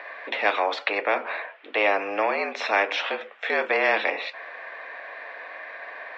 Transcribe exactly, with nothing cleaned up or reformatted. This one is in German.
Herausgeber der Neuen Zeitschrift für Wehrrecht.